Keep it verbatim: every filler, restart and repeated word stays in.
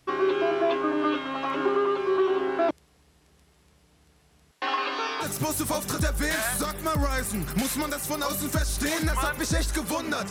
Als Bus auf Auftritt erwähnt, sag mal Ryzen, muss man das von außen verstehen? Das hat mich echt gewundert.